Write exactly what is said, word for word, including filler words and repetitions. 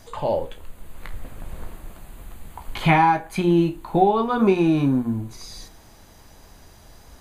called catecholamines.